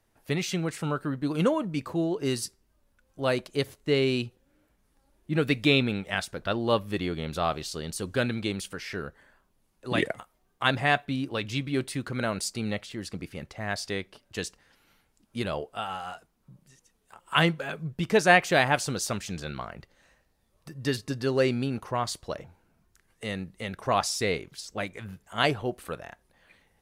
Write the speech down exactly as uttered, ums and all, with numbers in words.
Finishing Witch from Mercury would be cool. You know what would be cool is, like, if they, you know, the gaming aspect. I love video games, obviously, and so Gundam games for sure. Like, yeah. I'm happy, like, G B O two coming out on Steam next year is going to be fantastic. Just, you know, uh, I because actually I have some assumptions in mind. D- does the delay mean crossplay and, and cross saves? Like, I hope for that.